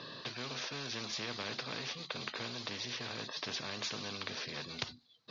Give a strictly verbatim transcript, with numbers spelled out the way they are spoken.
Würfe sind sehr weitreichend und können die Sicherheit des Einzelnen gefährden.